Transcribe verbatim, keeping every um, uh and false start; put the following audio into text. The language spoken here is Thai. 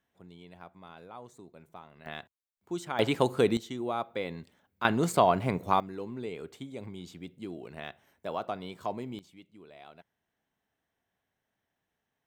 คนนี้นะครับมาเล่าสู่กันฟังนะฮะผู้ชายที่เขาเคยได้ชื่อว่าเป็นอนุสรณ์แห่งความล้มเหลวที่ยังมีชีวิตอยู่นะฮะแต่ว่าตอนนี้เขาไม่มีชีวิตอยู่แล้วนะ